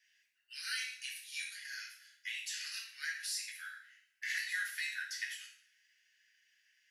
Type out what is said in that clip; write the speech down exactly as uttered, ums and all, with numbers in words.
Why, if you have a top wide receiver at your fingertips with